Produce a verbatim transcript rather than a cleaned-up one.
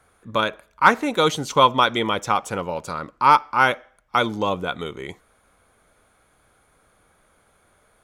But I think Ocean's twelve might be in my top ten of all time. I I, I love that movie.